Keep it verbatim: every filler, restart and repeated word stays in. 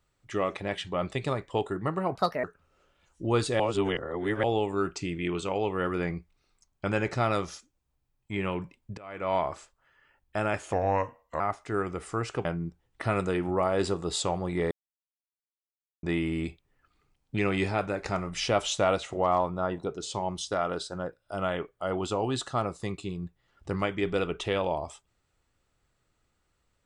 draw a connection, but I'm thinking like poker. Remember how poker was, I was aware, we were all over T V, it was all over everything. And then it kind of, you know, died off. And I thought after the first couple, and kind of the rise of the sommelier, the, you know, you had that kind of chef status for a while, and now you've got the somm status. And I, and I, I was always kind of thinking there might be a bit of a tail off.